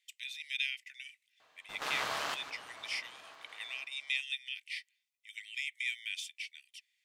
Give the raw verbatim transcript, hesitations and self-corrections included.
It's busy mid-afternoon. Maybe you can't call in during the show. If you're not emailing much, you can leave me a message now. It's